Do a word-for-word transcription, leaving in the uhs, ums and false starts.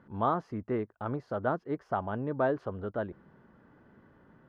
माँ सीतेक आमी सदांच एक सामान्य बायल समजतालीं.